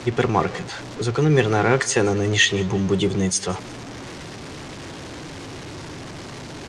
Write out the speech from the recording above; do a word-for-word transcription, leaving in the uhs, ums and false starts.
Гіпермаркет. Закономірна реакція на нинішній бум будівництва.